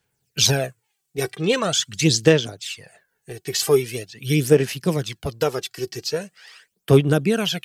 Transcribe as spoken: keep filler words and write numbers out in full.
że jak nie masz gdzie zderzać się tych swojej wiedzy, jej weryfikować i poddawać krytyce, to nabierasz